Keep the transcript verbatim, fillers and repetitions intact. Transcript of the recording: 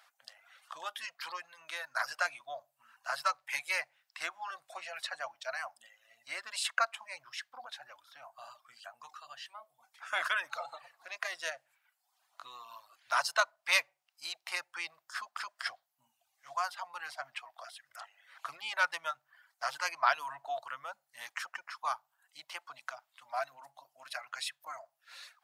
네. 그것들이 주로 있는 게 나스닥이고 음. 나스닥 백의 대부분은 포지션을 차지하고 있잖아요. 네. 얘들이 시가총액 육십 퍼센트가 차지하고 있어요. 아, 그 양극화가 심한 것 같아요. 그러니까 그러니까 이제 그 나스닥 백 이티에프인 큐큐큐 음. 요거 한 삼분의 일 사면 좋을 것 같습니다. 네. 금리 인하되면 나스닥이 많이 오를 거고 그러면 예, 큐큐큐가 이티에프니까 좀 많이 오를, 오르지 않을까 싶고요.